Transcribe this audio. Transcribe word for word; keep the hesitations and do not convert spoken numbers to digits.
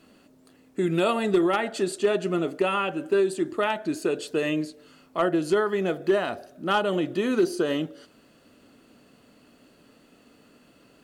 who, knowing the righteous judgment of God, that those who practice such things are deserving of death, not only do the same,